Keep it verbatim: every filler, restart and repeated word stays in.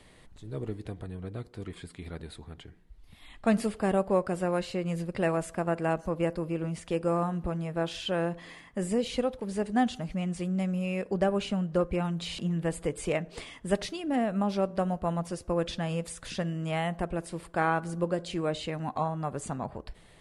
Dzień dobry, witam Panią redaktor i wszystkich radiosłuchaczy. Końcówka roku okazała się niezwykle łaskawa dla powiatu wieluńskiego, ponieważ ze środków zewnętrznych między innymi udało się dopiąć inwestycje. Zacznijmy może od Domu Pomocy Społecznej w Skrzynnie. Ta placówka wzbogaciła się o nowy samochód.